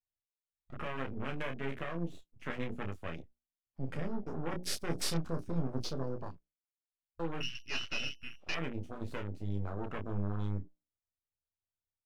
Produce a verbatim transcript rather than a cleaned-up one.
I call it When That Day Comes, Training for the Fight. Okay, what's that central theme? What's it all about? It was started in twenty seventeen. I woke up one morning,